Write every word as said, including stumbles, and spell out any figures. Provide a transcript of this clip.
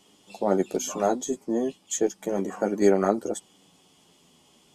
quali personaggi ne cerchino di far dire un altro